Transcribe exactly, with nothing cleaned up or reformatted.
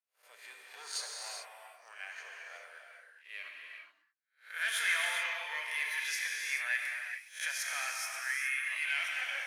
Eventually all the whole world games are just gonna be like Just Cause three, you know?